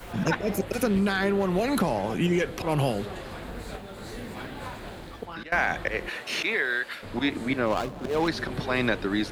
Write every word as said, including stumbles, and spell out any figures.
That's, that's a nine one one call. You get put on hold. Yeah, here we, we know I, I always complain that the reason